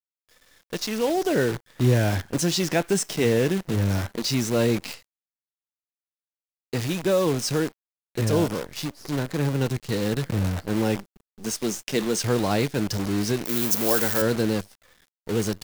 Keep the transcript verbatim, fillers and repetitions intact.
that she's older. Yeah. And so she's got this kid. Yeah. And she's like, if he goes, her, it's yeah. over. She's not going to have another kid. Yeah. And like, this was kid was her life, and to lose it means more to her than if it was a